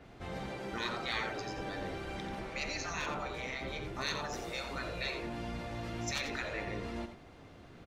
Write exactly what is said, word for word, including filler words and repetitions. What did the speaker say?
ప్రయత్నం యాడ్ చేసేవారు मेरी सलाह आपको ये है कि आप इस वीडियो को लाइक शेयर कर देंगे।